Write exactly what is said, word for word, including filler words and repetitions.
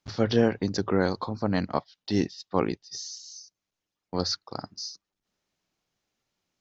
A further integral component of these polities was clans.